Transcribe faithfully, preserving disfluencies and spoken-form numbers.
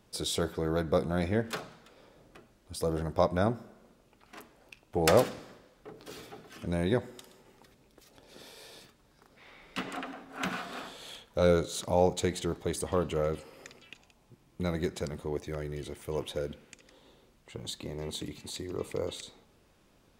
It's a circular red button right here. This lever's going to pop down, pull out, and there you go. That's all it takes to replace the hard drive. Now to get technical with you, all you need is a Phillips head. I'm trying to scan in so you can see real fast.